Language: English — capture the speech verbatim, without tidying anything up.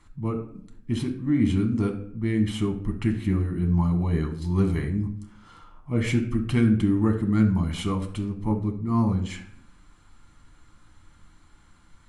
But is it reason that, being so particular in my way of living, I should pretend to recommend myself to the public knowledge?